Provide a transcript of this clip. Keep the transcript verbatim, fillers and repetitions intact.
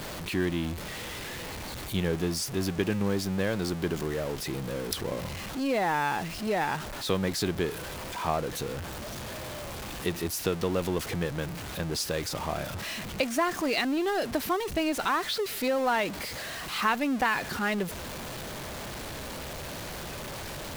security, you know, there's there's a bit of noise in there and there's a bit of reality in there as well. Yeah, yeah. So it makes it a bit harder to... It, it's the, the level of commitment and the stakes are higher. Exactly. And, you know, the funny thing is I actually feel like having that kind of